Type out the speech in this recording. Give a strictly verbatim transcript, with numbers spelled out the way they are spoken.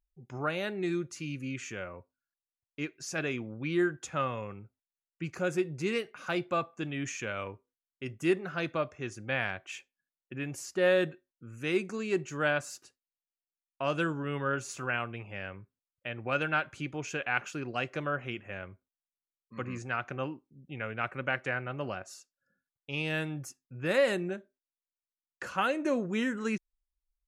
brand new T V show, it set a weird tone because it didn't hype up the new show. It didn't hype up his match. It instead vaguely addressed other rumors surrounding him and whether or not people should actually like him or hate him. But mm-hmm. he's not going to, you know, not going to back down nonetheless. And then kind of weirdly